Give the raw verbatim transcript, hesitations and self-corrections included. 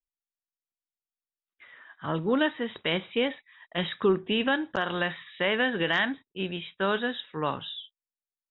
Algunes espècies es cultiven per les seves grans i vistoses flors.